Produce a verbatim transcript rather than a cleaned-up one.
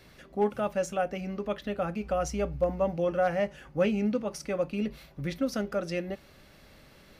Court का फैसला आते हिंदू पक्ष ने कहा कि काशी अब बम बम बोल रहा है। वहीं हिंदू पक्ष के वकील विष्णु शंकर जैन ने